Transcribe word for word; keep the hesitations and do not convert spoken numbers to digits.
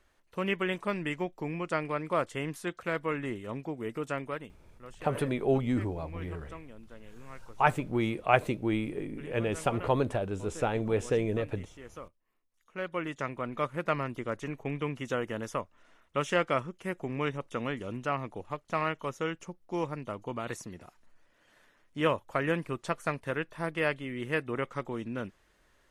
토니 블링컨 미국 국무장관과 제임스 클래벌리 영국 외교장관이 Come to me, all you who are weary. I think we, I think we, and as some commentators are saying, we're seeing an epidemic. 클래벌리 장관과 회담한 뒤 가진 공동 기자회견에서 러시아가 흑해 곡물 협정을 연장하고 확장할 것을 촉구한다고 말했습니다. 이어 관련 교착 상태를 타개하기 위해 노력하고 있는